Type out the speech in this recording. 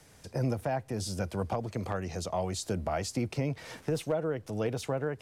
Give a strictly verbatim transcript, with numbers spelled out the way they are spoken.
And the fact is, is that the Republican Party has always stood by Steve King. This rhetoric, the latest rhetoric,